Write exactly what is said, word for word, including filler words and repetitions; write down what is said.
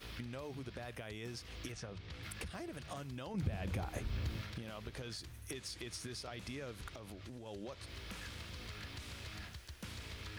You know who the bad guy is. It's a kind of an unknown bad guy, you know, because it's it's this idea of, of well, what